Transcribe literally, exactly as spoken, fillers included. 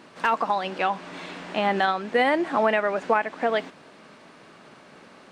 alcohol ink, y'all. And um, then I went over with white acrylic